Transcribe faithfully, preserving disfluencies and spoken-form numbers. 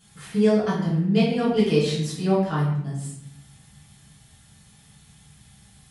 feel under many obligations for your kindness.